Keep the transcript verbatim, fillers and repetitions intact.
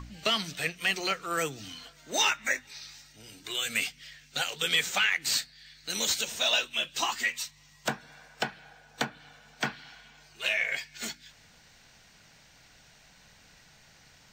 bump in the middle of the room. What? But... Mm, blimey, that'll be me fags. They must have fell out my pocket. There.